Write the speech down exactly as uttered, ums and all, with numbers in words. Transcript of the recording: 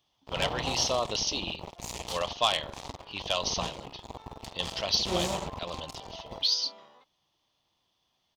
Whenever he saw the sea, or a fire, he fell silent, impressed by their elemental force.